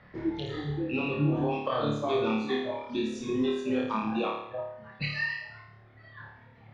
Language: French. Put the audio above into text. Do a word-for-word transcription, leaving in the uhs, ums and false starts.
Nous ne pouvons pas rester dans ce pessimisme ambiant.